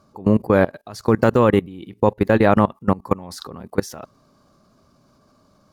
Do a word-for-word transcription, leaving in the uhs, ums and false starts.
comunque ascoltatori di hip hop italiano non conoscono, e questa